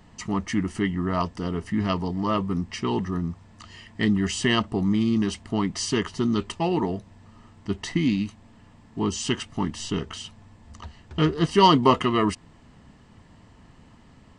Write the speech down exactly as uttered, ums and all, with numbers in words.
I want you to figure out that if you have eleven children and your sample mean is zero point six, then the total, the T, was six point six. It's the only book I've ever seen.